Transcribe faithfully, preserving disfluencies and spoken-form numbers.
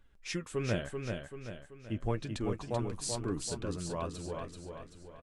Shoot from there. Shoot from there. From there. He pointed he to pointed a clump of spruce a dozen rods away.